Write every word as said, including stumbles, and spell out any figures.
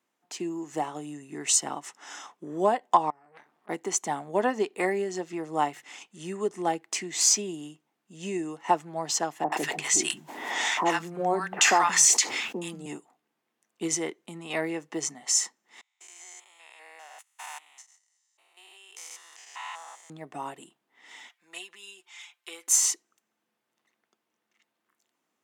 to value yourself. What are, write this down, what are the areas of your life you would like to see you have more self-efficacy, have, have more trust in you? Is it in the area of business? In your body? Maybe it's